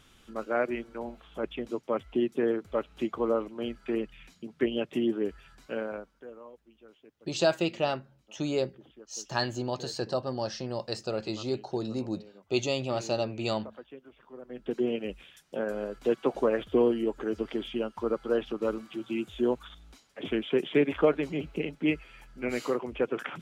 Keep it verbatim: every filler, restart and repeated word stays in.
magari non facendo partite particolarmente impegnative. بیشتر فکرم توی تنظیمات ستاپ ماشین و استراتژی کلی بود، به جای اینکه مثلا بیام detto questo io credo che sia ancora presto dare un giudizio se, se, se ricordi i miei tempi non è ancora cominciato il